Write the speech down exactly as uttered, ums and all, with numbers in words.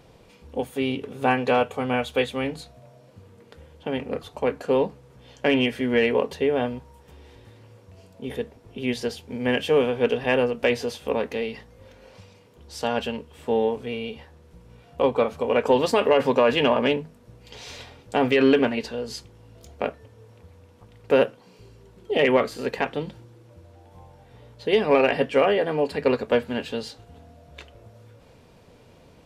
of the Vanguard Primera Space Marines. So I think that's quite cool. I mean, if you really want to, um, you could use this miniature with a hooded head as a basis for like a sergeant for the... Oh god, I forgot what I called the sniper rifle guys, you know what I mean. And the eliminators. But, but yeah, he works as a captain. So yeah, I'll let that head dry and then we'll take a look at both miniatures.